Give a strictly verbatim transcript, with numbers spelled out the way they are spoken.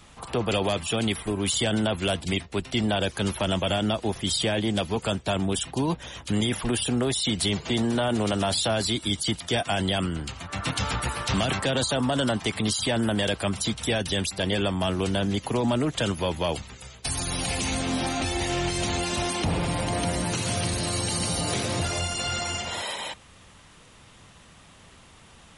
Oktobra ho avy zao ny Florosianina Vladimir Poutine araka ny fanambarana ofisialy navoaka ny tany Moscou ny filosinao Xi Jinping no nanasa azy hitsidika any aminy. Maro karasa manana ny teknisianina miaraka amintsika James Daniel manoloana micro manolotra ny vaovao.